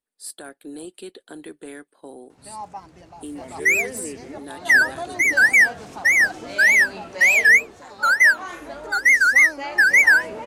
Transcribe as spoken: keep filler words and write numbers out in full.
Stark naked under bare poles, in natural.